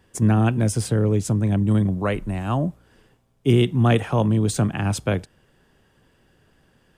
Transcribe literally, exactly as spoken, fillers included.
it's not necessarily something I'm doing right now, it might help me with some aspect.